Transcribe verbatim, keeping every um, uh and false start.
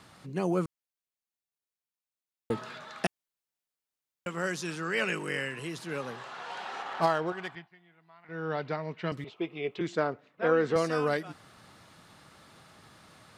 No, we're of hers is really weird. He's thrilling. All right, we're going to continue to monitor uh, Donald Trump. He's speaking in Tucson, Arizona right now.